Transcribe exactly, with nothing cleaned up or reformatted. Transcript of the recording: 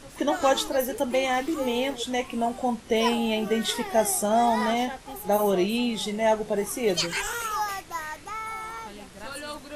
que não pode trazer também alimentos, né, que não contém a identificação, né, da origem, né, algo parecido.